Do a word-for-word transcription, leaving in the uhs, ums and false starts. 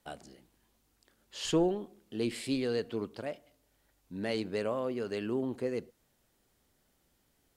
Adze. Son le figlio de tur tre, mei beroio de lunche de